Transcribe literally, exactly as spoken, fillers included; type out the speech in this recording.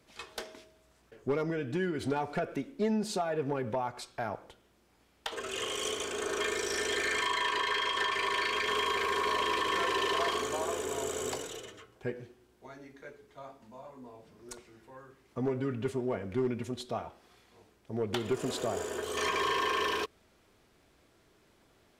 What I'm going to do is now cut the inside of my box out. Take, Why don't you cut the top and bottom off of this one first? I'm going to do it a different way. I'm doing a different style. I'm going to do a different style.